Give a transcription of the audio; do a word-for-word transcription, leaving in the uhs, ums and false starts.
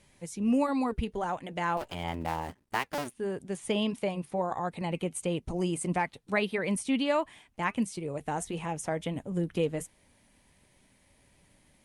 I see more and more people out and about, and uh, that goes the, the same thing for our Connecticut State Police. In fact, right here in studio, back in studio with us, we have Sergeant Luke Davis.